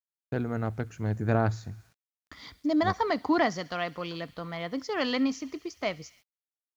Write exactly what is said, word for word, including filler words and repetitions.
θέλουμε να παίξουμε τη δράση. Ναι, εμένα θα με κούραζε τώρα η πολλή λεπτομέρεια. Δεν ξέρω, Ελένη, εσύ τι πιστεύεις?